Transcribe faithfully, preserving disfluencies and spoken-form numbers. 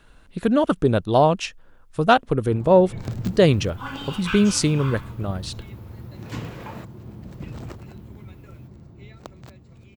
He could not have been at large, for that would have involved the danger of his being seen and recognized.